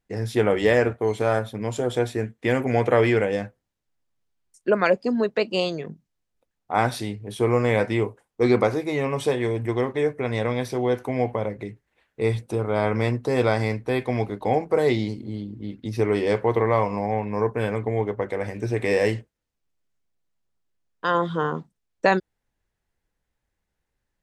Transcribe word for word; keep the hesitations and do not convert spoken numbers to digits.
es el cielo abierto, o sea, no sé, o sea, sí, tiene como otra vibra ya. Lo malo es que es muy pequeño. Ah, sí, eso es lo negativo. Lo que pasa es que yo no sé, yo, yo creo que ellos planearon ese web como para que este, realmente la gente como que compre y, y, y, y se lo lleve para otro lado, no, no lo planearon como que para que la gente se quede ahí. Ajá.